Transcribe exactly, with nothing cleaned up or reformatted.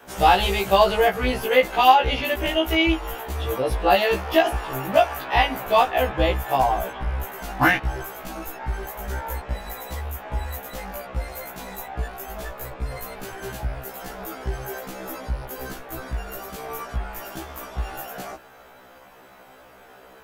Bali calls the referee's red card, issued a penalty. So this player just ripped and got a red card.